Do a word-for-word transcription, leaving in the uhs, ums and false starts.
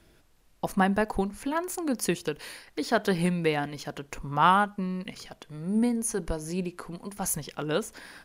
auf meinem Balkon Pflanzen gezüchtet. Ich hatte Himbeeren, ich hatte Tomaten, ich hatte Minze, Basilikum und was nicht alles.